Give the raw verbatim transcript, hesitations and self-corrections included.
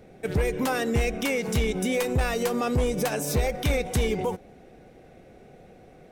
Break my neck, it, dear, now your mommy just check it.